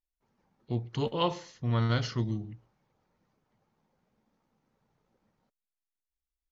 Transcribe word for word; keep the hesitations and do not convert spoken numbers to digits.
وبتقف وملهاش رجول.